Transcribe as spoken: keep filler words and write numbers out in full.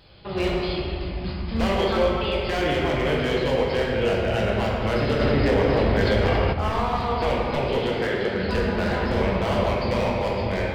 没有戏。然后我说家里的话，你会觉得说我今天很懒很懒的话，没关系，就等一些往后推就好了。哦。这种动作就可以就很简单，这种然后往自动往后推。